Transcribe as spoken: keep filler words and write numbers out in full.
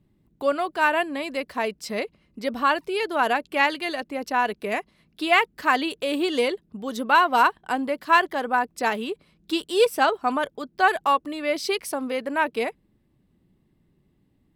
कोनो कारण नहि देखाइत छै जे भारतीय द्वारा कयल गेल अत्याचारकेँ किएक खाली एहि लेल बुझबा वा अनदेखार करबाक चाही कि ई सब हमर उत्तर औपनिवेशिक संवेदनाकेँ